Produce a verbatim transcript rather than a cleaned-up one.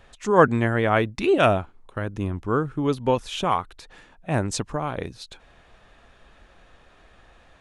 "Extraordinary idea!" cried the Emperor, who was both shocked and surprised.